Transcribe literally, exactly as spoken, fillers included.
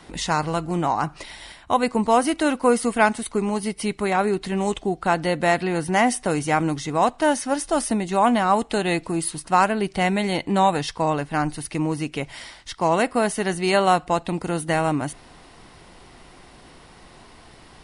Charlesa Gounod'a. Ovaj kompozitor, koji se u francuskoj muzici pojavio u trenutku kada je Berlioz nestao iz javnog života, svrstao se među one autore koji su stvarali temelje nove škole francuske muzike, škole koja se razvijala potom kroz dela